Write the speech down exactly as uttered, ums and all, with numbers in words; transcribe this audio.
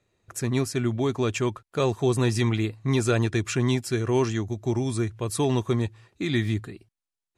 Ценился любой клочок колхозной земли, не занятой пшеницей, рожью, кукурузой, подсолнухами или викой.